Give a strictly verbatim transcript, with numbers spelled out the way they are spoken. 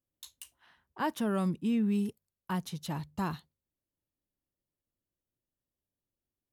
Achọrọ m iri achịcha taa.